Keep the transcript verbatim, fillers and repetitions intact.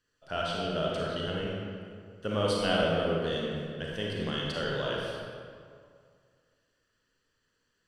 passionate about turkey hunting. The most mad I've ever been, I think, in my entire life.